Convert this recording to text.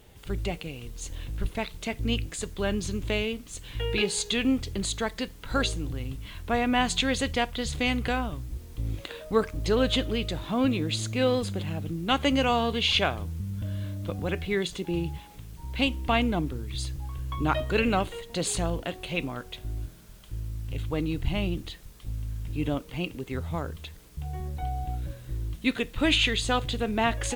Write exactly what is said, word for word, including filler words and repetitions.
for decades, perfect techniques of blends and fades, be a student instructed personally by a master as adept as Van Gogh. Work diligently to hone your skills, but have nothing at all to show but what appears to be paint by numbers, not good enough to sell at Kmart. If when you paint, you don't paint with your heart. You could push yourself to the max